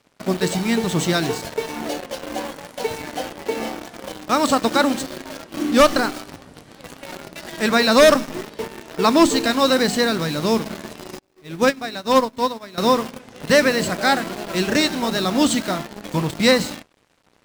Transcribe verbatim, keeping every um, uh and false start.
acontecimientos sociales. Vamos a tocar un... Y otra, el bailador, la música no debe ser al bailador. El buen bailador o todo bailador debe de sacar el ritmo de la música con los pies.